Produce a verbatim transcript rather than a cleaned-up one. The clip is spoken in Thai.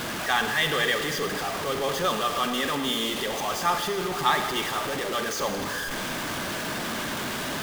การให้โดยเร็วที่สุดครับโดยวอลเชอร์ของเราตอนนี้เรามีเดี๋ยวขอทราบชื่อลูกค้าอีกทีครับแล้วเดี๋ยวเราจะส่ง